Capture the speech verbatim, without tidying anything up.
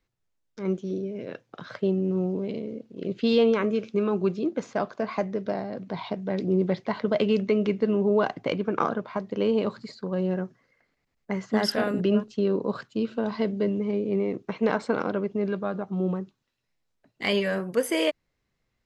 عندي أخين و يعني في يعني عندي الاتنين موجودين، بس أكتر حد ب باحب يعني بارتاح له بقى جدًا، جدًا، وهو تقريبًا أقرب حد ليّا هي أختي الصغيرة، ما باحسها ش شاء الله. بنتي وأختي، فاحب إن هي يعني إحنا أصلًا أقرب اتنين لبعض عمومًا. أيوه بُصّي